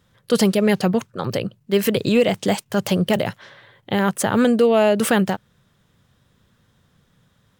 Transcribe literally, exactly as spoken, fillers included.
Då tänker jag, men jag tar bort någonting. Det är, för det är ju rätt lätt att tänka det. Att säga, men då, då får jag inte.